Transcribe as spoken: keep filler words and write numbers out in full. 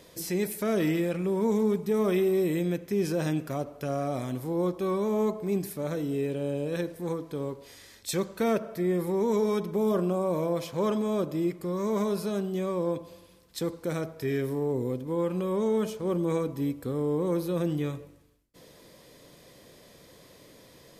Szívfehér lúdjaim, tizenketten voltak, mind fehérek voltak. Csak kettő volt barnás, harmadik az anyja. Csak kettő volt barnás, harmadik az anyja.